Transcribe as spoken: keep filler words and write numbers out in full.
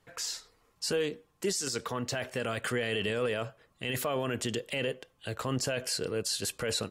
So this is a contact that I created earlier, and if I wanted to edit a contact, so let's just press on